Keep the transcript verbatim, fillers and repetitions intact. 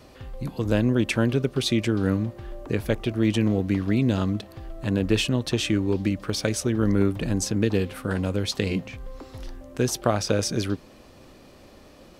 You will then return to the procedure room, the affected region will be renumbed, and additional tissue will be precisely removed and submitted for another stage. This process is